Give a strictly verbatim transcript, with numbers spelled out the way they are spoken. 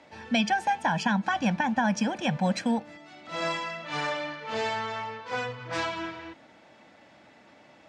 每周三早上八点半到九点播出。